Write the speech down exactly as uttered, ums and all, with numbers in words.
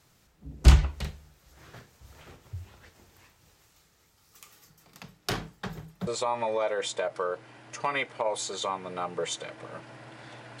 On the letter stepper, twenty pulses on the number stepper.